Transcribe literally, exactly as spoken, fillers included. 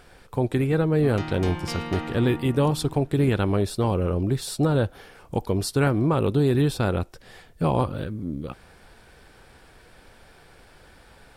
konkurrerar man ju egentligen inte så mycket. Eller idag så konkurrerar man ju snarare om lyssnare och om strömmar. Och då är det ju så här att ja...